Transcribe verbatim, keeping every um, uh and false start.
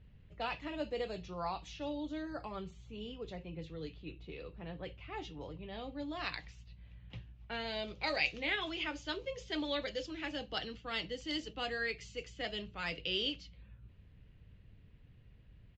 It's got kind of a bit of a drop shoulder on C, which I think is really cute too. Kind of like casual, you know, relaxed. Um, all right, now we have something similar, but this one has a button front. This is Butterick six seven five eight.